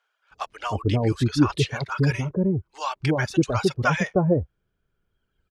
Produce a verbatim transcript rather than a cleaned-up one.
اپنا O T P اس کے ساتھ شیئر نہ کریں، وہ آپ کے پیسے چرا سکتا ہے۔